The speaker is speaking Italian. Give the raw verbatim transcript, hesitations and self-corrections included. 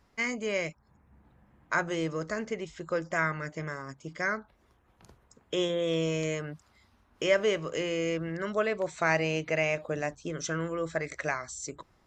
medie avevo tante difficoltà a matematica e, e avevo, e non volevo fare greco e latino, cioè non volevo fare il classico.